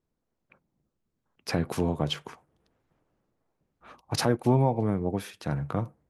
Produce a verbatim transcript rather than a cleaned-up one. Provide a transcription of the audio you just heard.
잘 구워가지고. 아, 잘 구워 먹으면 먹을 수 있지 않을까?